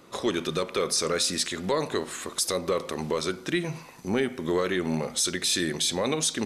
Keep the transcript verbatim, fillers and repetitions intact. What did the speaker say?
Ходит адаптация российских банков к стандартам Базель три. Мы поговорим с Алексеем Симоновским,